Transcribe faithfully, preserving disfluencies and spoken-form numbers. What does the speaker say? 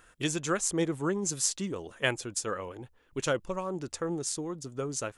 "It is a dress made of rings of steel," answered Sir Owen, "which I put on to turn the swords of those I